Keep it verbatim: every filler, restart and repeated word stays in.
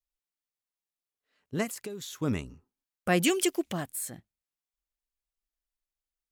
Let's go swimming. Пойдемте купаться.